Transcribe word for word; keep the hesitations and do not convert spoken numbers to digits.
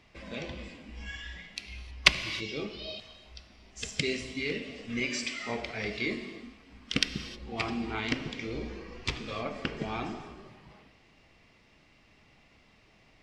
right, zero space দিয়ে next of ID one nine two dot one